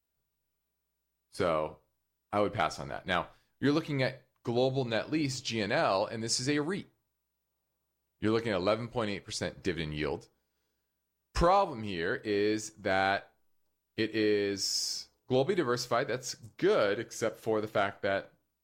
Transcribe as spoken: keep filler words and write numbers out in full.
So I would pass on that. Now, you're looking at Global Net Lease, G N L, and this is a REIT. You're looking at eleven point eight percent dividend yield. Problem here is that it is globally diversified. That's good, except for the fact that